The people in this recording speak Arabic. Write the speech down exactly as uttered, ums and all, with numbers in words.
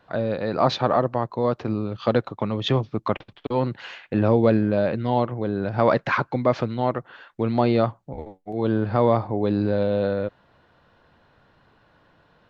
آه، الأشهر أربع قوات الخارقة كنا بنشوفها في الكرتون، اللي هو ال- النار والهواء، التحكم بقى في النار والمية والهواء